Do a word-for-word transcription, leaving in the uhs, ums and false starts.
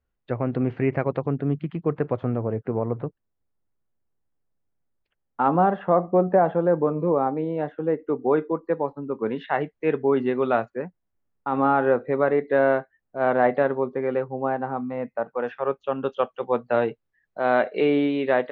যখন তুমি ফ্রি থাকো তখন তুমি কি কি করতে পছন্দ করো একটু বলো তো। আমার শখ বলতে আসলে বন্ধু, আমি আসলে একটু বই পড়তে পছন্দ করি, সাহিত্যের বই যেগুলো আছে। আমার ফেভারিট রাইটার বলতে গেলে হুমায়ুন আহমেদ, তারপরে শরৎচন্দ্র চট্টোপাধ্যায়। আহ, এই